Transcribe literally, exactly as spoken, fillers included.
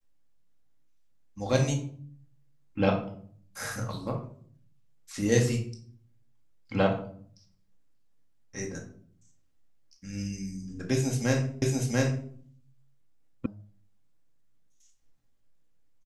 مغني. لا. الله. سياسي. لا. ايه ده؟ مم، ده بيزنس مان بيزنس مان.